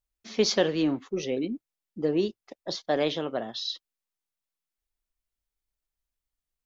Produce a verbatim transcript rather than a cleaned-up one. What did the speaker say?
En fer servir un fusell, David es fereix el braç.